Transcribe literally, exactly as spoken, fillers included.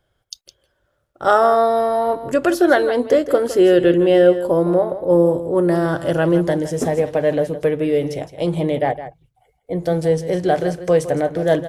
Ah, yo personalmente considero el miedo como o, una herramienta necesaria para la supervivencia en general. Entonces es la respuesta natural